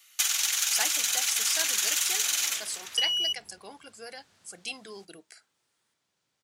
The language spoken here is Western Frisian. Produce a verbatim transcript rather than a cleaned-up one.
Seikelteksten sa bewurkjen dat se oantrekkelijk en toegonklik wurde foar dyn doelgroep.